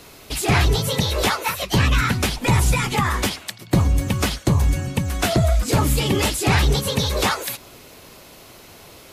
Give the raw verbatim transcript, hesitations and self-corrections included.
毎日に身を出せてやが出したか用心めちゃ毎日に身を